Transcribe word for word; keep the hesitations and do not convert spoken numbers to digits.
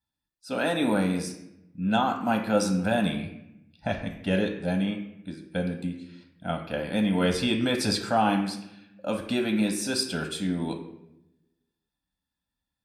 So anyways, not my cousin Vinny. Get it, Vinny? Because Benedict. Okay, anyways, he admits his crimes of giving his sister to